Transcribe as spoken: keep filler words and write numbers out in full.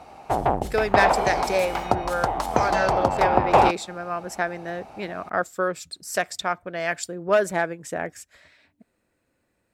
going back to that day when we were on our little family vacation, my mom was having the, you know, our first sex talk when I actually was having sex.